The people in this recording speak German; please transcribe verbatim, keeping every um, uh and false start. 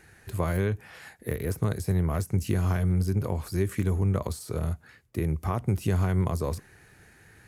Weil äh, erstmal ist in den meisten Tierheimen sind auch sehr viele Hunde aus äh, den Patentierheimen, also aus